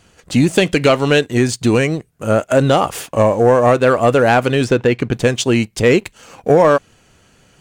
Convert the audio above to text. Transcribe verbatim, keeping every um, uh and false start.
Do you think the government is doing uh, enough, uh, or are there other avenues that they could potentially take, or